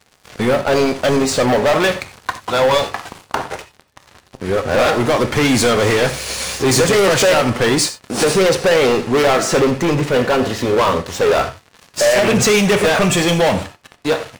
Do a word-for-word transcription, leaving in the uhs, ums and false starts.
Yeah, and, and need some more garlic. Now what? Yeah, yeah. We've got the peas over here. These the are just fresh garden peas. The thing in Spain, we are seventeen different countries in one, to say that. seventeen um, different yeah. countries in one? Yeah.